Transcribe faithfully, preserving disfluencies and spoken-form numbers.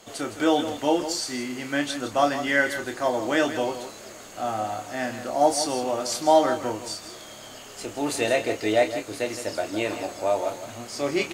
To build boats, he, he mentioned the baleiniere, it's what they call a whale boat, uh, and also uh, smaller boats. C'est pour cela que tu as qui kusali sa baleiniere mkwawa. So he